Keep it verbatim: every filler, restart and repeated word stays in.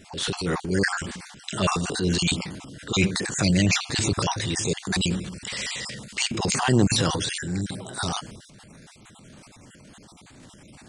also you're aware of the great financial difficulties that many people find themselves in. Uh,